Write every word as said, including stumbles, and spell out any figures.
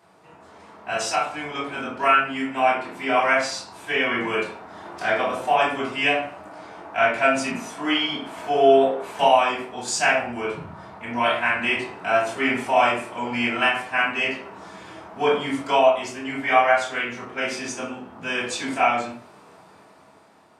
Uh, this afternoon we're looking at the brand new Nike V R S fairway wood. I uh, got the five wood here. Uh, comes in three, four, five or seven wood in right-handed, uh, three and five only in left-handed. What you've got is the new V R S range replaces the, the two thousand